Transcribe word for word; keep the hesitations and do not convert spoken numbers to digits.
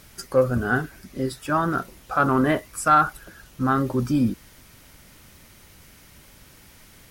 Its governor is John Panonetsa Mangudii.